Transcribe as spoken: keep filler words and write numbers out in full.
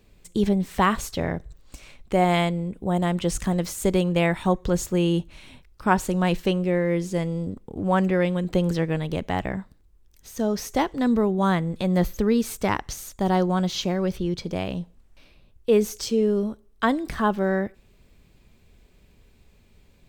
even faster than when I'm just kind of sitting there hopelessly crossing my fingers and wondering when things are going to get better. So step number one in the three steps that I want to share with you today is to uncover